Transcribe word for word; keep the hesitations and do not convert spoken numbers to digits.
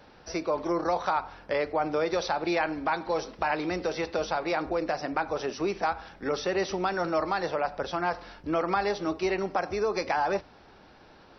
y con Cruz Roja eh, cuando ellos abrían bancos para alimentos y estos abrían cuentas en bancos en Suiza. Los seres humanos normales o las personas normales no quieren un partido que cada vez